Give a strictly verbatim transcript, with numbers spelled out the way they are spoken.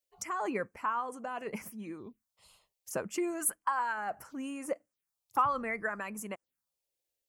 Tell your pals about it if you so choose. Uh, please follow Merry Go Round Magazine